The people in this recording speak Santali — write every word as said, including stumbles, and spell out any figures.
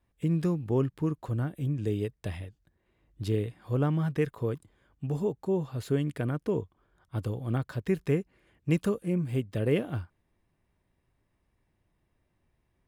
ᱤᱧ ᱫᱚ ᱵᱳᱞᱯᱩᱨ ᱠᱷᱚᱱᱟᱜ ᱤᱧ ᱞᱟᱹᱭᱮᱫ ᱛᱟᱦᱮᱸᱫ ᱡᱮ, ᱦᱚᱞᱟ ᱢᱟᱦᱫᱮᱨ ᱠᱷᱚᱡ ᱵᱚᱦᱚᱜ ᱠᱚ ᱦᱟᱹᱥᱩᱧ ᱠᱟᱱᱟ ᱛᱚ, ᱟᱫᱚ ᱚᱱᱟ ᱠᱷᱟᱹᱛᱤᱨ ᱛᱮ ᱱᱤᱛᱚᱜ ᱮᱢ ᱦᱮᱡ ᱫᱟᱲᱮᱭᱟᱜᱼᱟ ?